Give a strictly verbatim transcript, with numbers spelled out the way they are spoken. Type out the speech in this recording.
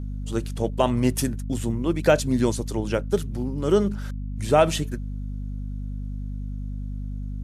buradaki toplam metin uzunluğu birkaç milyon satır olacaktır. Bunların güzel bir şekilde